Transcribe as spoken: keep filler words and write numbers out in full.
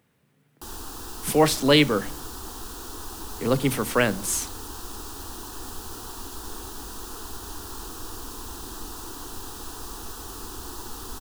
Forced labor. You're looking for friends.